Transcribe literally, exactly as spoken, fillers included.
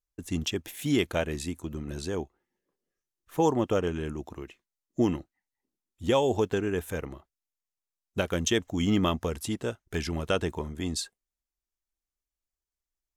îți începi fiecare zi cu Dumnezeu, fă următoarele lucruri. unu. Ia o hotărâre fermă. Dacă începi cu inima împărțită, pe jumătate convins,